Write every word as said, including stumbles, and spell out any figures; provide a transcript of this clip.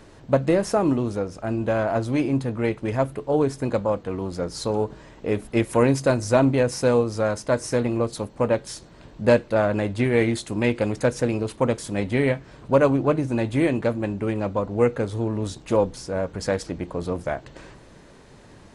But there are some losers, and uh, as we integrate, we have to always think about the losers. So if, if for instance, Zambia sells, uh, starts selling lots of products that uh, Nigeria used to make, and we start selling those products to Nigeria, what, are we, what is the Nigerian government doing about workers who lose jobs uh, precisely because of that?